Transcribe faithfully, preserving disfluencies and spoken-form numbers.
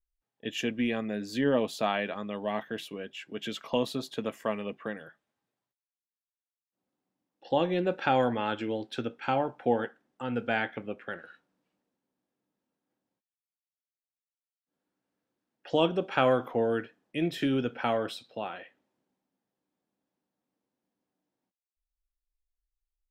It should be on the zero side on the rocker switch, which is closest to the front of the printer. Plug in the power module to the power port on the back of the printer. Plug the power cord into the power supply.